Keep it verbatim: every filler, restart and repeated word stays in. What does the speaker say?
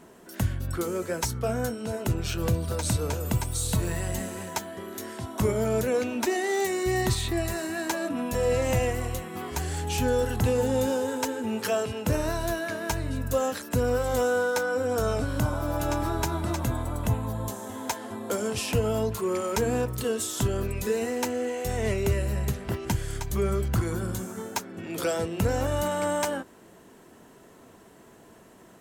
көк аспанның жұлдызы сен көрінбей ішімде жүрдің қандай бақытты үш жыл көріп түсімде бүгін ғана